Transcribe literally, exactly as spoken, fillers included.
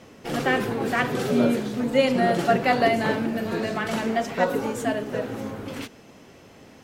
تعرفوا تعرفوا في بلدان تبارك الله هنا من معناها من النجاحات اللي صارت